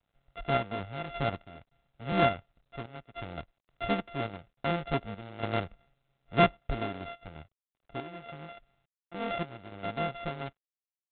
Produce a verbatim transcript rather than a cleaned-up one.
Sorduğu her şarkı, Ziya, Sovyetika'ya, Türkiye'nin en çok dinlenen rap playlistine koyuyorsunuz. En çok dinlenen sanat